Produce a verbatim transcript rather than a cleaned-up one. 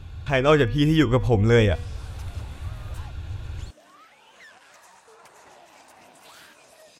ใครนอกจากพี่ที่อยู่กับผมเลยอ่ะ